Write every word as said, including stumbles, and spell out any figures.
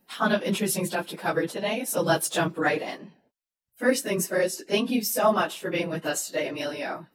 Ton of interesting stuff to cover today, so let's jump right in. First things first, thank you so much for being with us today, Emilio.